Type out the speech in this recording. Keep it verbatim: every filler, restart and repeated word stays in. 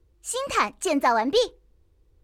星毯建造完毕。